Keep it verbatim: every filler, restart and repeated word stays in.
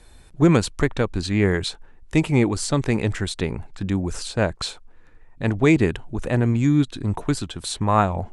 Wemyss pricked up his ears, thinking it was something interesting to do with sex, and waited with an amused, inquisitive smile.